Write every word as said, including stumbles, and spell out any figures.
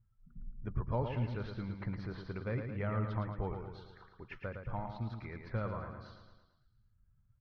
The propulsion system consisted of eight Yarrow-type boilers, which fed Parsons geared turbines.